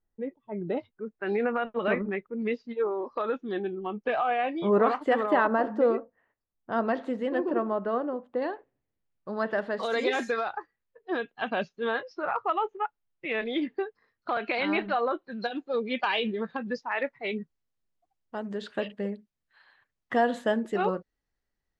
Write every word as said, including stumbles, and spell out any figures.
نضحك ضحك واستنينا بقى لغاية طب ما يكون مشي وخالص من المنطقة يعني، ورحت ورحت يا اختي مروحة البيت. عملته، عملتي زينة رمضان وبتاع وما ورجعت تقفشتيش؟ بقى اتقفشت بقى لا خلاص بقى يعني. خلاص كأني اه، خلصت الدرس وجيت عادي محدش عارف حاجة. محدش خد باله. كارثة انتي برضه.